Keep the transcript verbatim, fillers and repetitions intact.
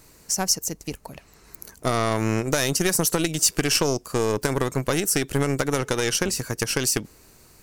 стався цей твір, Коля? Um, да, интересно, что Лигити перешел к тембровой композиции примерно тогда же, когда и Шельси, хотя Шельси